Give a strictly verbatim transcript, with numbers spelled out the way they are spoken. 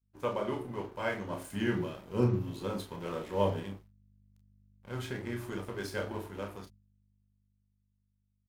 trabalhou com meu pai numa firma, anos antes, quando eu era jovem. Aí eu cheguei, fui lá, atravessei a rua, fui lá e falei assim,